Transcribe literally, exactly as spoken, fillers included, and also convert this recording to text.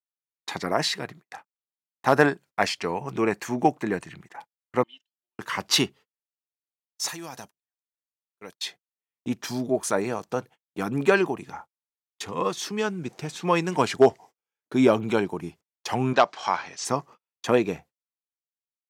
찾아라 시간입니다. 다들 아시죠? 노래 두 곡 들려드립니다. 그럼 이 같이 사유하다. 그렇지. 이 두 곡 사이에 어떤 연결고리가 저 수면 밑에 숨어 있는 것이고 그 연결고리 정답화해서 저에게